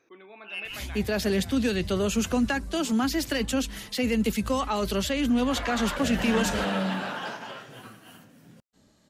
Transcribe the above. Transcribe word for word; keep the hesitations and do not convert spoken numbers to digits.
Y tras el estudio de todos sus contactos más estrechos, se identificó a otros seis nuevos casos positivos.